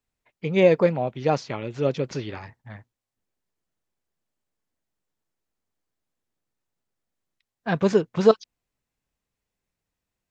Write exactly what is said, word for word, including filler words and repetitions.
营业规模比较小了之后就自己来，嗯，呃，不是不是